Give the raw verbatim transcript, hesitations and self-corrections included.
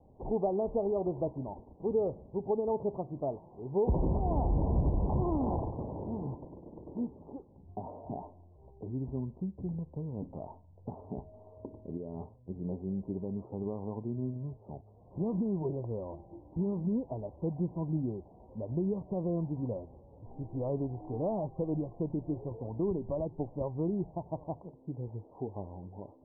trouve à l'intérieur de ce bâtiment. Vous deux, vous prenez l'entrée principale. Et vous... Ils ont dit qu'ils ne paieraient pas. Eh bien, j'imagine qu'il va nous falloir leur donner une leçon. Bienvenue, voyageurs. Bienvenue à la fête des sangliers, la meilleure taverne du village. Si tu es arrivé jusque-là, ça veut dire que cette épée sur ton dos n'est pas là pour faire joli. Il avait foi en moi.